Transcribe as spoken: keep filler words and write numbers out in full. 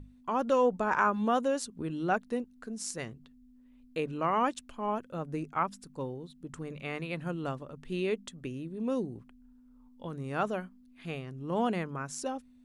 Although by our mother's reluctant consent, a large part of the obstacles between Annie and her lover appeared to be removed. On the other hand, Lorna and myself